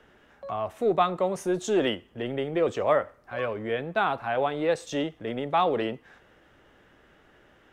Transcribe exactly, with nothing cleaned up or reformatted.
啊、呃，富邦公司治理零零六九二，还有元大台湾 E S G 零零八五零。